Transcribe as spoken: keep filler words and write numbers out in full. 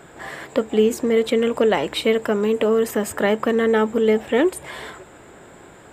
तो प्लीज़ मेरे चैनल को लाइक शेयर कमेंट और सब्सक्राइब करना ना भूलें फ्रेंड्स।